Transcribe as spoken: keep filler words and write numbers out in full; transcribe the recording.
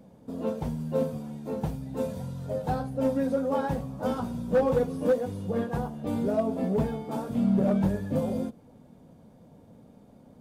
That's the reason why I fall obsessed when I love when my love is gone.